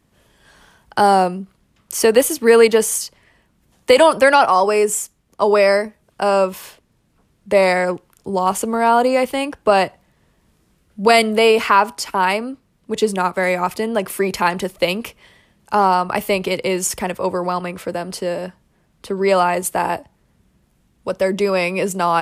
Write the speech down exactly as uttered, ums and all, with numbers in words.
Um, so this is really just, they don't, they're not always aware of their loss of morality, I think, but when they have time, which is not very often, like free time to think, um, I think it is kind of overwhelming for them to to realize that what they're doing is not